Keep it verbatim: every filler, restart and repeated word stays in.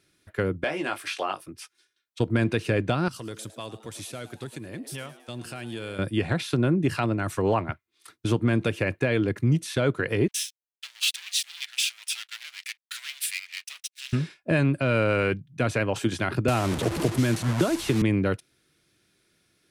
bijna verslavend. Dus op het moment dat jij dagelijks een bepaalde portie suiker tot je neemt, ja. dan gaan je, je hersenen die gaan ernaar verlangen. Dus op het moment dat jij tijdelijk niet suiker eet, steeds meer zoetsuiker heb ik. Craving heet dat. Hm? En uh, daar zijn wel studies naar gedaan. Op, op het moment dat je minder